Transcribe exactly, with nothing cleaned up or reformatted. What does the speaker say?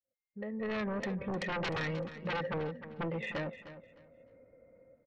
Then there are not included on the line, there is a holy chef.